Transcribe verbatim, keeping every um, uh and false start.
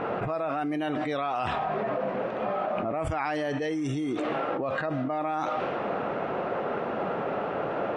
فرغ من القراءة رفع يديه وكبر